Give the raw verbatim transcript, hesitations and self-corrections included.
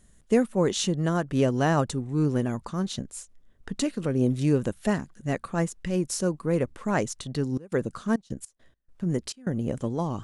Therefore, it should not be allowed to rule in our conscience, particularly in view of the fact that Christ paid so great a price to deliver the conscience from the tyranny of the law.